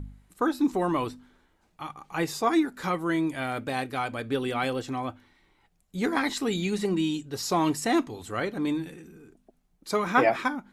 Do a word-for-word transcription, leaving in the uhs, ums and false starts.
first and foremost, I, I saw you're covering uh, Bad Guy by Billie Eilish and all that. You're actually using the, the song samples, right? I mean, so how, yeah. how